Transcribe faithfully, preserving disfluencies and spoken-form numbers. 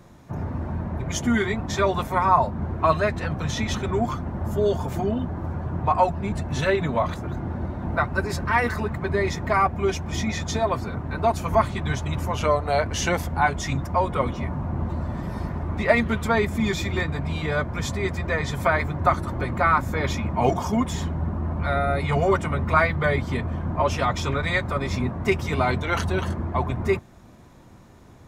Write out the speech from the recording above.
De besturing, hetzelfde verhaal. Alert en precies genoeg, vol gevoel, maar ook niet zenuwachtig. Nou, dat is eigenlijk met deze K plus precies hetzelfde. En dat verwacht je dus niet van zo'n uh, suf uitziend autootje. Die één komma twee viercilinder die uh, presteert in deze vijfentachtig pk versie ook goed. Uh, je hoort hem een klein beetje als je accelereert, dan is hij een tikje luidruchtig. Ook een tik